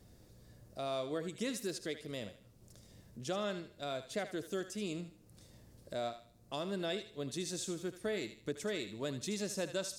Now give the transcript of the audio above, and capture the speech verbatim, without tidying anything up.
uh, where he gives this great commandment. John uh, chapter thirteen, uh, on the night when Jesus was betrayed, betrayed, when Jesus had thus